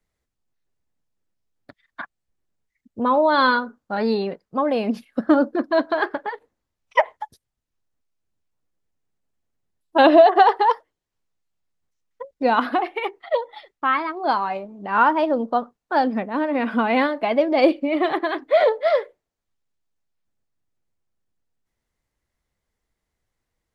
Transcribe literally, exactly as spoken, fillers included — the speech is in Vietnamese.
Máu ờ, gọi gì, máu liều nhiều hơn. Rồi. Khoái lắm rồi đó, thấy hưng phấn lên rồi đó. Rồi á, kể tiếp đi.